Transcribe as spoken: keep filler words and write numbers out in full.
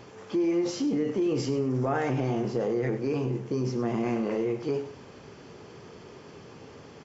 Can you see the things in my hands here, okay? The things in my hand here, okay?